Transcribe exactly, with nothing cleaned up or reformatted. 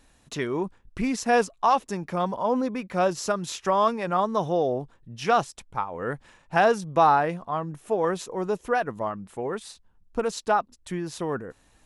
Two, peace has often come only because some strong and on the whole just power has by armed force or the threat of armed force put a stop to disorder.